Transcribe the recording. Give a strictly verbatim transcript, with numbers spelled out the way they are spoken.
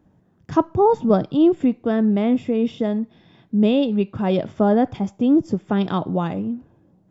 couples with infrequent menstruation may require further testing to find out why